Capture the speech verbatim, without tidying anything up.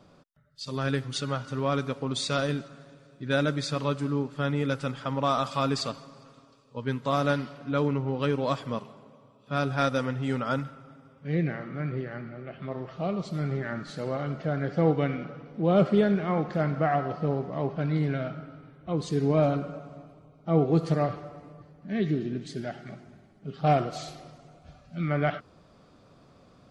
صلى الله عليكم سماحة الوالد. يقول السائل: إذا لبس الرجل فانيلة حمراء خالصة وبنطالا لونه غير أحمر فهل هذا منهي عنه؟ اي نعم منهي عنه، الأحمر الخالص منهي عنه، سواء كان ثوبا وافيا أو كان بعض ثوب أو فنيلة أو سروال أو غترة، لا يجوز لبس الأحمر الخالص. أما الأحمر